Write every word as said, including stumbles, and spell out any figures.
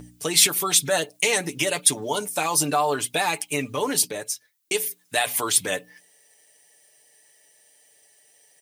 Place your first bet and get up to one thousand dollars back in bonus bets if that first bet